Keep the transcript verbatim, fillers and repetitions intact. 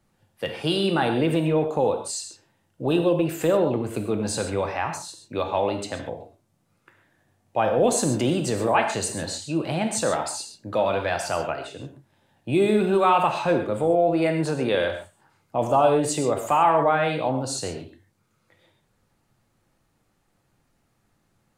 that he may live in your courts. We will be filled with the goodness of your house, your holy temple. By awesome deeds of righteousness, you answer us, God of our salvation, you who are the hope of all the ends of the earth, of those who are far away on the sea.